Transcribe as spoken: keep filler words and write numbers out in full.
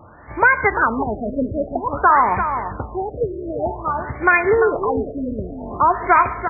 มาตรฐานใหม่ของคุณเพชรต่อทุกทีนี้ใช้ Smiley ไอ จี Off Rock